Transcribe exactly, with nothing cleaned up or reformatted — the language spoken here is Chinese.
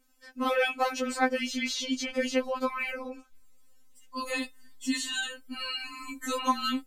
帮人关注他的一些细节的一些活动内容。OK， 其实，嗯，跟我们